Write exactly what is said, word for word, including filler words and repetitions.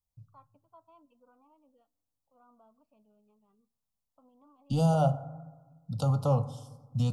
Tapi itu katanya backgroundnya kan juga kurang bagus ya dulunya kan. Peminum nggak sih? Iya, betul-betul. Dia